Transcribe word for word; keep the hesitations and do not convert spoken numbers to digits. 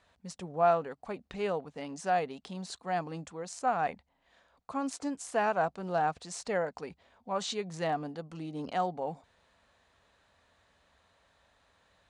Mister Wilder, quite pale with anxiety, came scrambling to her side. Constance sat up and laughed hysterically while she examined a bleeding elbow.